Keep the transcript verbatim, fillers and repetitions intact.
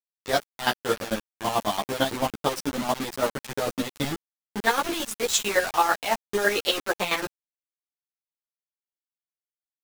Yep, actor and drama. You want to tell us who the nominees are for two thousand eighteen? The nominees this year are F. Murray Abraham,